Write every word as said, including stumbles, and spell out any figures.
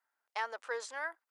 And the prisoner?